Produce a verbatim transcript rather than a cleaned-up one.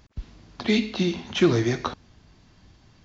третий человек